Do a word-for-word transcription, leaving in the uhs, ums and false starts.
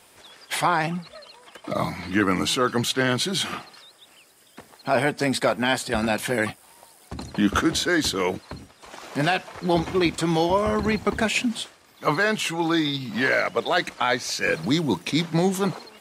Fine. Well, given the circumstances. I heard things got nasty on that ferry. You could say so. And that won't lead to more repercussions? Eventually, yeah, but like I said, we will keep moving.